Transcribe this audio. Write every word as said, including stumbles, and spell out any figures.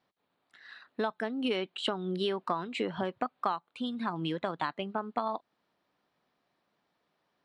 落緊雨仲要趕住去北角天后廟道打乒乓波